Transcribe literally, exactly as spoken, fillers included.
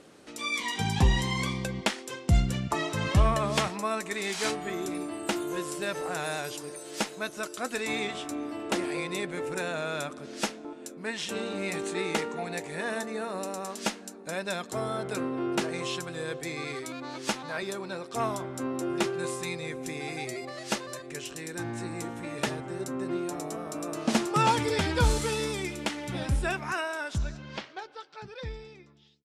اه مالقري قلبي بزاف عاشقك، ما تقدريش طيحيني بفراقك. من جيتي كونك هانية انا قادر نعيش بلا بيك، نعيا ونلقى اللي تنسيني فيك، مكاش غير انتي في هاد الدنيا. مالقري قلبي بزاف عاشقك، ما تقدريش